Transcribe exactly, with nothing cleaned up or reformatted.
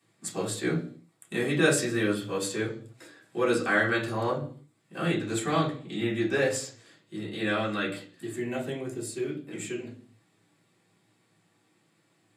Supposed to? Yeah, he does see that he was supposed to. What does Iron Man tell him? No, you did this wrong. You need to do this. You, you know, and like... If you're nothing with a suit, you shouldn't...